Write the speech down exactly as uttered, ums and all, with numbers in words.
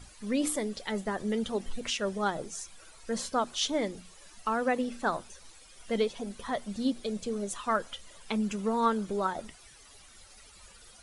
Recent as that mental picture was, Rostopchín already felt that it had cut deep into his heart and drawn blood.